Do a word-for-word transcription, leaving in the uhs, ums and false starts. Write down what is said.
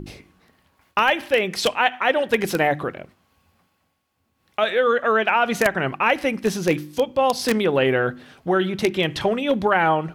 I think, so I, I don't think it's an acronym. Uh, or, or an obvious acronym. I think this is a football simulator where you take Antonio Brown,